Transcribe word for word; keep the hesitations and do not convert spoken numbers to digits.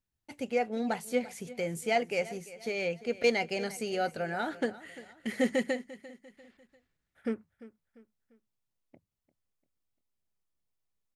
te queda como un vacío existencial que decís, che, qué pena que no sigue otro, ¿no?